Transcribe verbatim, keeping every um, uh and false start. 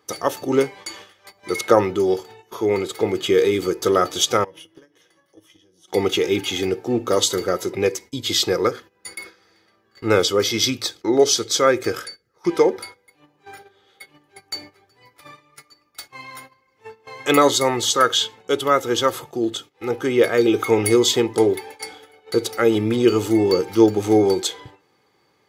te afkoelen. Dat kan door gewoon het kommetje even te laten staan op zijn plek. Of je zet het kommetje eventjes in de koelkast, dan gaat het net ietsje sneller. Nou, zoals je ziet lost het suiker goed op. En als dan straks het water is afgekoeld, dan kun je eigenlijk gewoon heel simpel het aan je mieren voeren door bijvoorbeeld